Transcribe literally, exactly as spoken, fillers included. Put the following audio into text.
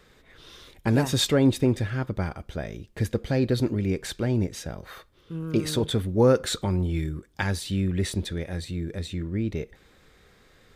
And that's yeah. a strange thing to have about a play, because the play doesn't really explain itself. Mm. It sort of works on you as you listen to it, as you as you read it.